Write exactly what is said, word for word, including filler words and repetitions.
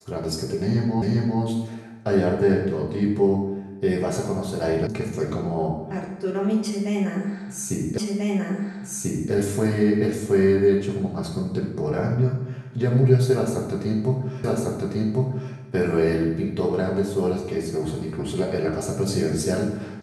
grandes que tenemos, tenemos, hay arte de todo tipo, eh, vas a conocer a él, que fue como... Arturo Michelena. Sí. Michelena. Sí, él fue, él fue de hecho como más contemporáneo, ya murió hace bastante tiempo, bastante tiempo, pero él pintó grandes obras que se usan incluso en la, en la casa presidencial.